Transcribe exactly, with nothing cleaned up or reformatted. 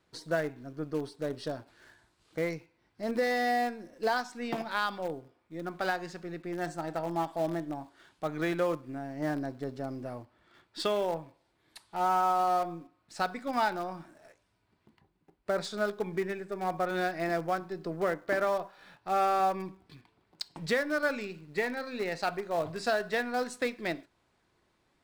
dive. Nagdo-dose dive siya. Okay? And then, lastly, yung ammo. Yun ang palagi sa Pilipinas. Nakita ko mga comment, no? Pag reload, na yan, nagja-jam daw. So, um, sabi ko nga, no? Personal kong binili itong mga baril na and I wanted to work. Pero, um, generally, generally, sabi ko, this is a general statement.